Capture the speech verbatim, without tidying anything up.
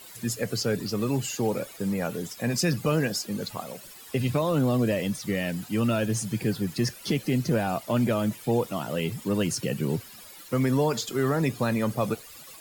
this episode is a little shorter than the others, and it says bonus in the title. If you're following along with our Instagram, you'll know this is because we've just kicked into our ongoing fortnightly release schedule. When we launched, we were only planning on publishing